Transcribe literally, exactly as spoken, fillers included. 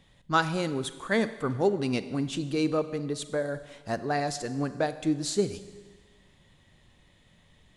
My hand was cramped from holding it when she gave up in despair at last and went back to the city.